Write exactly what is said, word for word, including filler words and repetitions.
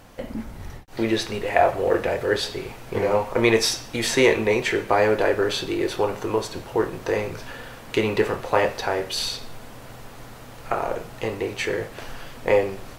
We just need to have more diversity, you know? I mean, it's, you see it in nature. Biodiversity is one of the most important things. Getting different plant types uh, in nature. And